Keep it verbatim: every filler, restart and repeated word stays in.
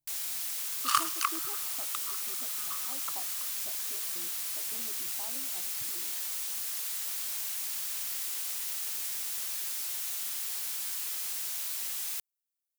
The prosecutor had indicated in the High Court that same day that they would be filing an appeal.